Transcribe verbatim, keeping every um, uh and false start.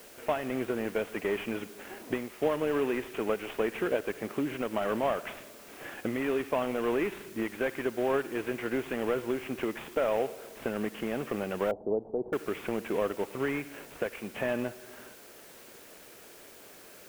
Findings of the investigation is being formally released to legislature at the conclusion of my remarks. Immediately following the release, the Executive Board is introducing a resolution to expel Senator McKeon from the Nebraska legislature pursuant to Article three, Section ten,